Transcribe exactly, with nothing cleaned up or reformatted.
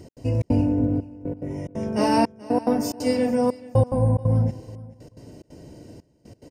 I want you to know